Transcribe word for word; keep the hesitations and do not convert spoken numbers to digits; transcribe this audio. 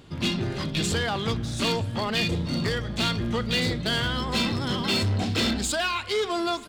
You say I look so funny every time you put me down. You say I even look